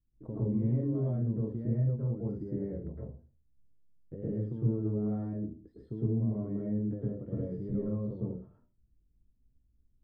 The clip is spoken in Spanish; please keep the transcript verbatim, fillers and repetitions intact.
comiendo al doscientos por ciento. Es un lugar sumamente precioso